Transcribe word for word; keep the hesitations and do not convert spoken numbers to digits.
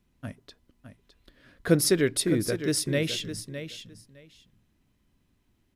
Consider too Consider that this too, nation, that this nation